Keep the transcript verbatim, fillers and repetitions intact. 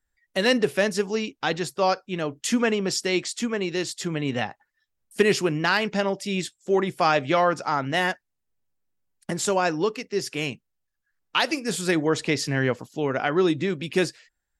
And then defensively, I just thought, you know, too many mistakes, too many this, too many that. Finished with nine penalties, forty-five yards on that. And so I look at this game. I think this was a worst case scenario for Florida. I really do, because